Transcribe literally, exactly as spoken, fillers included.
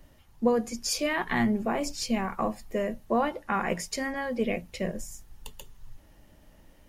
Both the chair and vice chair of the board are external directors.